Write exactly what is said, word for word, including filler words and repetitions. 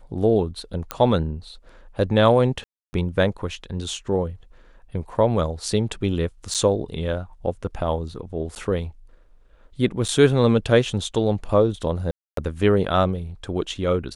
Lords and Commons had now in turn been vanquished and destroyed, and Cromwell seemed to be left the sole heir of the powers of all three. Yet were certain limitations still imposed on him by the very army to which he owed his